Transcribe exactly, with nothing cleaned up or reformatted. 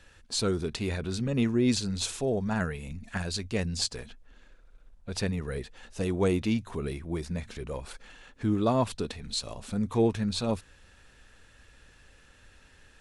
so that he had as many reasons for marrying as against it. At any rate, they weighed equally with Nekhludoff, who laughed at himself and called himself